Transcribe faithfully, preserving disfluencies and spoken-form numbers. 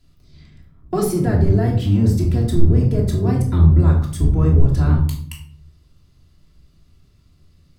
osita dey like use the kettle wey get white and black to boil water.